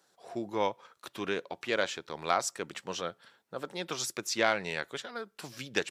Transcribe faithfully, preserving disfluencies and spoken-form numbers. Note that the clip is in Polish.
Hugo, który opiera się tą laskę, być może nawet nie to, że specjalnie jakoś, ale to widać